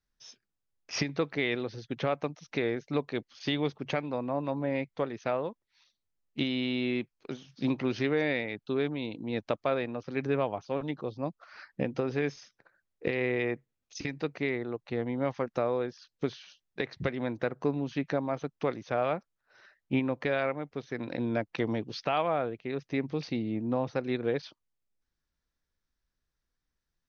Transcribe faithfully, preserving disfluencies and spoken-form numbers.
Siento que los escuchaba tantos que es lo que sigo escuchando, ¿no? No me he actualizado y pues inclusive tuve mi, mi etapa de no salir de Babasónicos, ¿no? Entonces, eh, siento que lo que a mí me ha faltado es pues experimentar con música más actualizada y no quedarme pues en, en la que me gustaba de aquellos tiempos y no salir de eso.